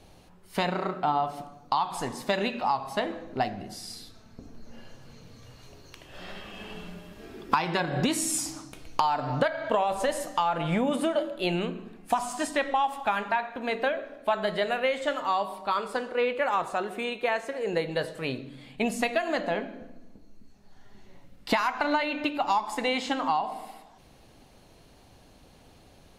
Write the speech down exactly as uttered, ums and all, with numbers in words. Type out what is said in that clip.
fer, uh, oxides, ferric oxide like this. Either this or that process are used in first step of contact method for the generation of concentrated or sulfuric acid in the industry. In second method, catalytic oxidation of